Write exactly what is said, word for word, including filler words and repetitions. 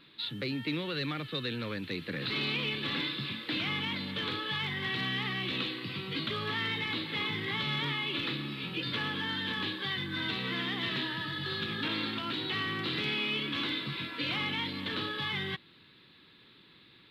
veintinueve de marzo del noventa y tres.